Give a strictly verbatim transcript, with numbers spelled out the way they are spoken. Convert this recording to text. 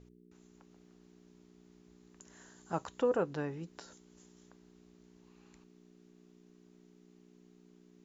а кто родовид